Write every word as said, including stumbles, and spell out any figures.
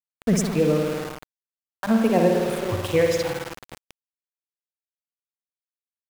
Nice to be alone. I don't think I've ever before cared to